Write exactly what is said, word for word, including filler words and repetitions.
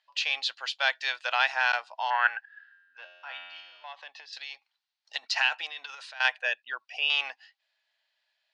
change the perspective that I have on the idea of authenticity and tapping into the fact that your pain